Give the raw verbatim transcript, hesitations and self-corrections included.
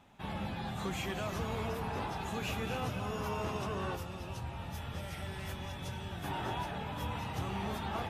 खुश रहो खुश रहो।